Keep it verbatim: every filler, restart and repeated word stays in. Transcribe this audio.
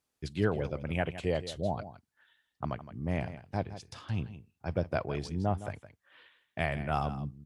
his gear with him, and he had a K X one. I'm like, man, that is tiny. I bet that weighs nothing. And um,